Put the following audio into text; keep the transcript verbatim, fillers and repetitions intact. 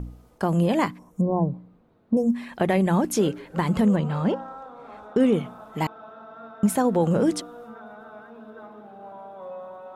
có nghĩa là người. Nhưng ở đây nó chỉ bản thân người nói. 을 là sau bổ ngữ.